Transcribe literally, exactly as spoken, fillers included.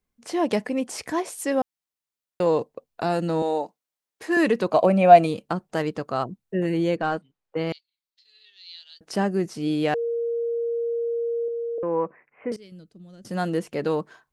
じゃあ、逆に地下室はと、あの、プールとかお庭にあったりとかする家があって、ジャグジーやと、主人の友達なんですけど